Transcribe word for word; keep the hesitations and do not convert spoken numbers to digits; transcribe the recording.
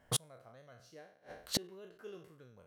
गसंना थानाय मानसिया जोबोद गोलोमफ्रुदोंमोन